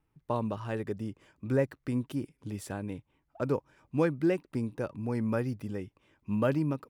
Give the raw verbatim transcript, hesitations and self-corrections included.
ꯄꯥꯝꯕ ꯍꯥꯏꯔꯒꯗꯤ ꯕ꯭ꯂꯦꯛ ꯄꯤꯡꯀꯤ ꯂꯤꯁꯥꯅꯦ꯫ ꯑꯗꯣ ꯃꯣꯏ ꯕ꯭ꯂꯦꯛ ꯄꯤꯡꯛꯇ ꯃꯣꯏ ꯃꯔꯤꯗꯤ ꯂꯩ ꯃꯔꯤꯃꯛ